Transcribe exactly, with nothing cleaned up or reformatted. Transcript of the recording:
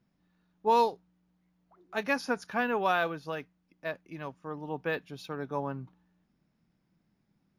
Well, I guess that's kind of why I was like, at, you know, for a little bit, just sort of going,